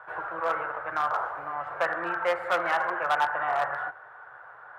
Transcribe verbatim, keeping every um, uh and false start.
futuro yo creo que nos, nos permite soñar con que van a tener resultados.